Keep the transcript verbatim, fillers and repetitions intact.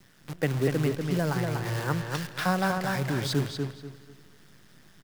เป็นวิตามินที่ละลายในน้ำถ้าร่างกายดูดซึม